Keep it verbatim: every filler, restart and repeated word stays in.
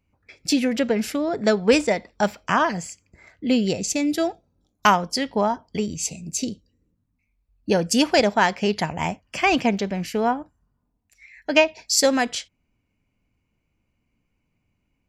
记住这本书 The Wizard of Oz 绿野仙踪奥之国历险记，有机会的话可以找来看一看这本书哦。Okay, so much